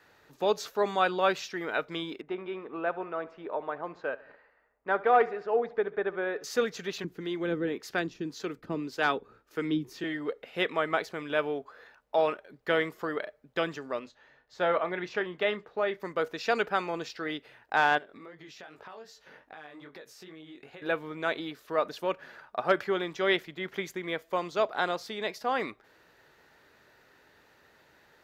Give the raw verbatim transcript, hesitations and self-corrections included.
V O Ds from my live stream of me dinging level ninety on my hunter. Now guys, it's always been a bit of a silly tradition for me whenever an expansion sort of comes out for me to hit my maximum level on going through dungeon runs. So I'm going to be showing you gameplay from both the Shadowpan Monastery and Mogushan Palace, and you'll get to see me hit level ninety throughout this V O D. I hope you will enjoy. If you do, please leave me a thumbs up, and I'll see you next time.